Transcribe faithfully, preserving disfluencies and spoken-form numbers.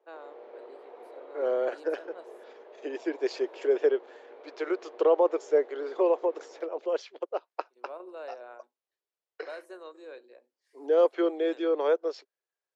Tamam, aleykümselam. Eee, İyiyim, sen nasılsın? iyidir, teşekkür ederim. Bir türlü tutturamadık senkronize olamadık selamlaşmada. E, vallahi ya. Bazen oluyor öyle. Ne yapıyorsun, ne ediyorsun, hayat nasıl?